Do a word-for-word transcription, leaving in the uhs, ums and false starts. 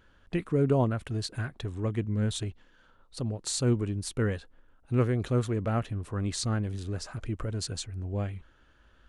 Dick rode on after this act of rugged mercy, somewhat sobered in spirit, and looking closely about him for any sign of his less happy predecessor in the way.